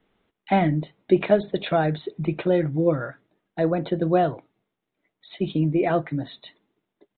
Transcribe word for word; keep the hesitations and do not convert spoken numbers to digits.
And because the tribes declared war, I went to the well, seeking the alchemist.